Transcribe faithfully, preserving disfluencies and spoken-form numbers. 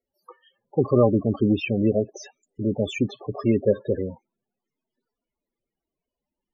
Contrôleur de contribution directe, il est ensuite propriétaire terrien.